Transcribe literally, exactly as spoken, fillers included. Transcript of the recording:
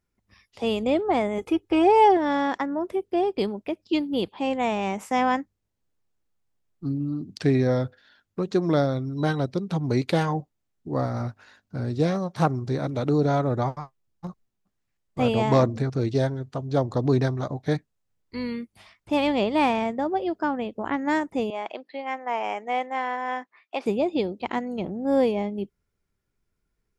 Thì nếu mà thiết kế ờ, anh muốn thiết kế kiểu một cách chuyên nghiệp hay là sao anh? Ừ, thì ờ, nói chung là mang là tính thẩm mỹ cao, và ờ, giá thành thì anh đã đưa ra rồi đó, và Thì độ à, bền theo thời gian trong vòng cả mười năm là ok. ừm, theo em nghĩ là đối với yêu cầu này của anh á thì à, em khuyên anh là nên à, em sẽ giới thiệu cho anh những người à, nghiệp